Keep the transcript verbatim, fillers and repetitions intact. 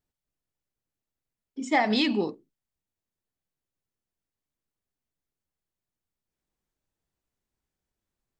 Isso é amigo?